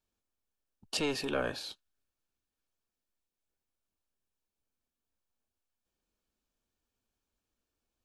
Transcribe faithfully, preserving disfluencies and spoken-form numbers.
Sí, sí lo es.